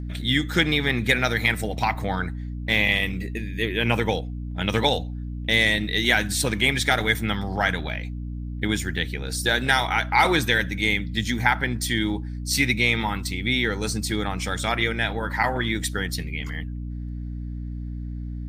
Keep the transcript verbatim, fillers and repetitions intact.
you couldn't even get another handful of popcorn and another goal, another goal. And yeah, so the game just got away from them right away. It was ridiculous. Now, I, I was there at the game. Did you happen to see the game on T V or listen to it on Sharks Audio Network? How were you experiencing the game, Aaron?